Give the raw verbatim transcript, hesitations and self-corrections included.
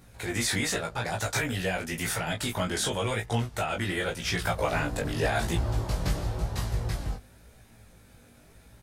Credit Suisse l'ha pagata tre miliardi di franchi quando il suo valore contabile era di circa quaranta miliardi.